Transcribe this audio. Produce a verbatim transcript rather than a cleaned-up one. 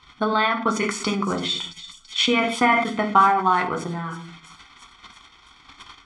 The lamp was extinguished. She had said that the firelight was enough.